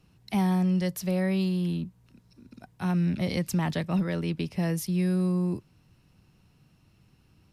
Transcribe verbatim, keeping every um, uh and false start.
And it's very, um, it's magical, really, because you,